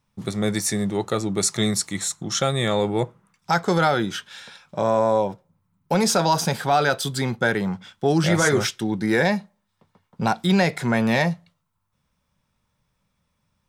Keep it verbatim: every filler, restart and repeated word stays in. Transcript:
bez medicíny dôkazu, bez klinických skúšaní, alebo? Ako vravíš? Uh, oni sa vlastne chvália cudzím perím. Používajú Jasne. štúdie na iné kmene